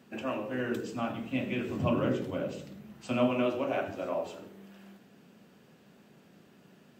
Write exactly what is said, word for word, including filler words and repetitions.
Internal affairs, it's not, you can't get it from public records request. So no one knows what happened to that officer.